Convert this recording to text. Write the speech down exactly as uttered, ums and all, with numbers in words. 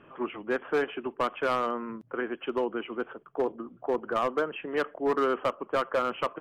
judece și după aceea în treizeci și două de județe cod, cod galben și miercuri s-ar putea ca în șapte